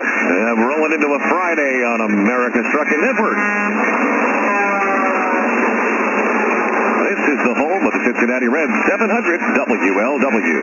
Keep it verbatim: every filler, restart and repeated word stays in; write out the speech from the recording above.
And rolling into a Friday on America's Trucking Network. This is the home of the Cincinnati Reds, seven hundred W L W.